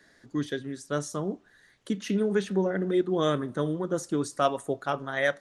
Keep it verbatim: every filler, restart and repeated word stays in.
curso de administração, que tinha um vestibular no meio do ano. Então, uma das que eu estava focado na época